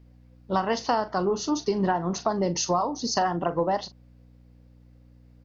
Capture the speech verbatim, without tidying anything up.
La resta de talussos tindran uns pendents suaus i seran recoberts